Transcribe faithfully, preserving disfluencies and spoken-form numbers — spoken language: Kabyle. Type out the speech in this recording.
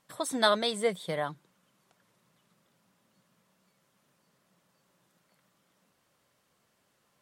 Txuṣṣ-neɣ ma izad kra.